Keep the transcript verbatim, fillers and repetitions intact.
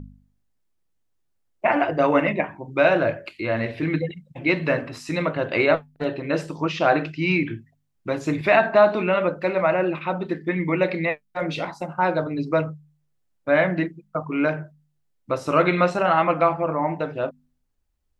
لا لا، ده هو نجح، خد بالك، يعني الفيلم ده نجح جدا. انت السينما كانت ايام كانت الناس تخش عليه كتير، بس الفئه بتاعته اللي انا بتكلم عليها اللي حبت الفيلم بيقول لك ان هي مش احسن حاجه بالنسبه لهم. فاهم؟ دي الفكره كلها. بس الراجل مثلا عمل جعفر العمدة، مش عارف